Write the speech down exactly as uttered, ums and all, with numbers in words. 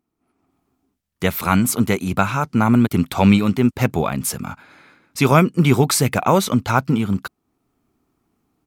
Der Franz und der Eberhard nahmen mit dem Tommy und dem Peppo ein Zimmer. Sie räumten die Rucksäcke aus und taten ihren